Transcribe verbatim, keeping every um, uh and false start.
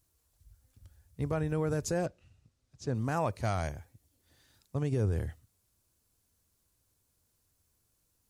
Anybody know where that's at? It's in Malachi. Let me go there.